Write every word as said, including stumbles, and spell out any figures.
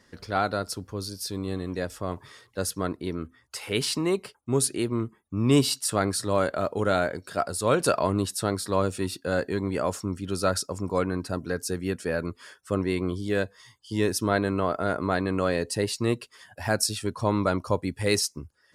klar dazu positionieren in der Form, dass man eben Technik muss eben nicht zwangsläufig äh, oder gra- sollte auch nicht zwangsläufig äh, irgendwie auf dem, wie du sagst, auf dem goldenen Tablett serviert werden. Von wegen hier, hier ist meine, neu, äh, meine neue Technik. Herzlich willkommen beim Copy-Pasten.